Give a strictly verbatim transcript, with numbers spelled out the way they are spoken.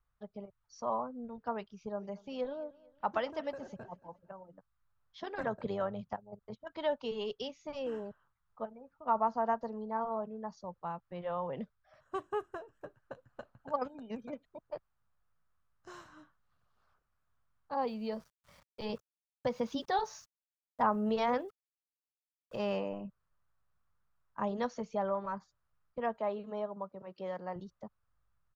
qué le pasó, nunca me quisieron decir. Aparentemente se escapó, pero bueno. Yo no lo creo, honestamente. Yo creo que ese conejo capaz habrá terminado en una sopa, pero bueno. Horrible. Ay, Dios. Eh, pececitos también. Eh, ay, no sé si algo más. Creo que ahí medio como que me queda en la lista.